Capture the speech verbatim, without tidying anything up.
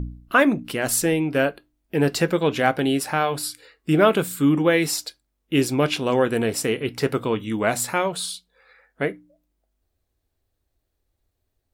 I'm guessing that in a typical Japanese house, the amount of food waste is much lower than, I say, a typical U S house, right?